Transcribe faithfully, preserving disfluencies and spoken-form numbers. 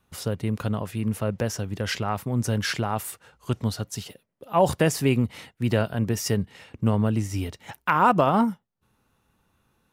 Seitdem kann er auf jeden Fall besser wieder schlafen und sein Schlafrhythmus hat sich auch deswegen wieder ein bisschen normalisiert. Aber